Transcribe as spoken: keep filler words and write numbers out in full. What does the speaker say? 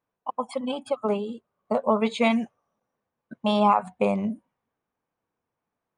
Alternatively, the origin may have been